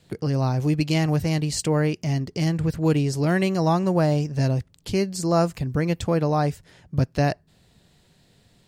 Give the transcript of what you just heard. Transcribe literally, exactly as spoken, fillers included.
Live. We began with Andy's story and end with Woody's, learning along the way that a kid's love can bring a toy to life, but that